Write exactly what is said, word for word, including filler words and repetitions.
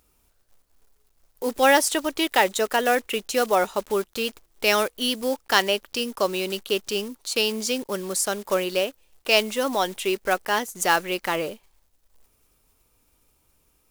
উপ-ৰাষ্ট্ৰপতিৰ কাৰ্যকালৰ তৃতীয় বৰ্ষপূৰ্তিত তেওঁৰ ই বুক কানেক্টিং কমিউনিকেটিং চেঞ্জিং উন্মোচন কৰিলে কেন্দ্ৰীয় মন্ত্ৰী প্ৰকাশ জাভড়েকাৰে।